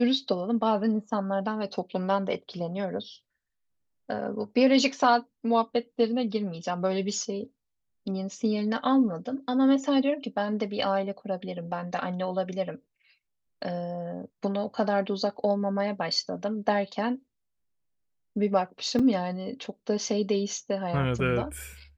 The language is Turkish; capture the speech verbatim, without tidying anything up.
Dürüst olalım, bazen insanlardan ve toplumdan da etkileniyoruz. Eee, bu biyolojik saat muhabbetlerine girmeyeceğim. Böyle bir şeyin sinyalini almadım ama mesela diyorum ki ben de bir aile kurabilirim, ben de anne olabilirim. Eee, buna o kadar da uzak olmamaya başladım derken bir bakmışım yani çok da şey değişti Evet, hayatımda. evet.